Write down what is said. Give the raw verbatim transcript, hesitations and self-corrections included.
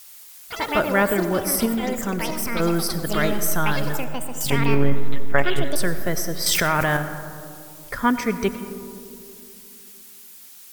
but rather what soon becomes exposed to the bright sun, the newest, freshest surface of strata, contradict